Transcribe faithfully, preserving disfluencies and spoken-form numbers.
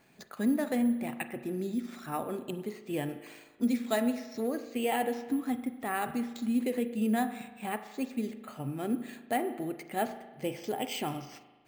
Gründerin der Akademie Frauen investieren. Und ich freue mich so sehr, dass du heute da bist, liebe Regina. Herzlich willkommen beim Podcast Wechsel als Chance.